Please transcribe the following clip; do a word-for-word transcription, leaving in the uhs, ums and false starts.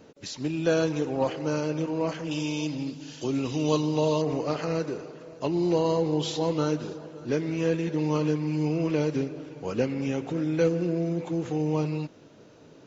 بسم الله الرحمن الرحيم قل هو الله أحد الله الصمد لم يلد ولم يولد ولم يكن له كفوا